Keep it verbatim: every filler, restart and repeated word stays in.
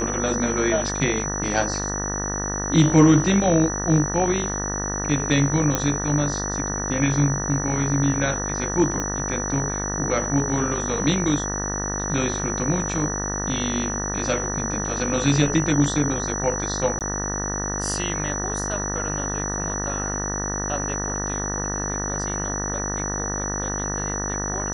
por las melodías que, que haces. Y por último, un, un hobby que tengo, no sé, Tomás, si tú tienes un, un hobby similar, es el fútbol. Intento jugar fútbol los domingos, lo disfruto mucho y es algo que intento hacer. No sé si a ti te gustan los deportes, Tom. Sí, me gustan, pero no soy como tan, tan deportivo, por decirlo así. No practico actualmente deporte,